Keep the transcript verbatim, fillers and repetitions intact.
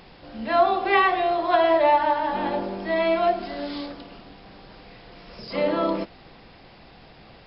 No matter what I say or do, still